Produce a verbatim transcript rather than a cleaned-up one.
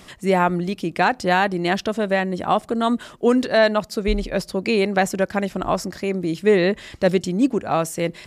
Sie haben Leaky Gut, ja, die Nährstoffe werden nicht aufgenommen und äh, noch zu wenig Östrogen. Weißt du, da kann ich von außen cremen, wie ich will. Da wird die nie gut aussehen.